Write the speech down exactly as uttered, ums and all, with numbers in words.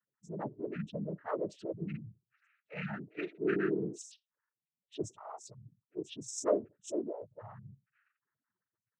It is just awesome. It's just so, so well done.